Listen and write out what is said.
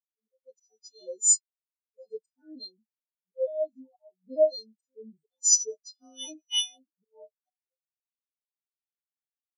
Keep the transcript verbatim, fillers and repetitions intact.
the catch is to determine where you are willing to invest your time and your effort.